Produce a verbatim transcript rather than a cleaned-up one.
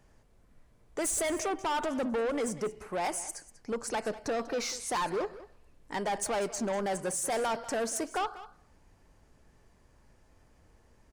This central part of the bone is depressed. It looks like a Turkish saddle, and that's why it's known as the sella turcica.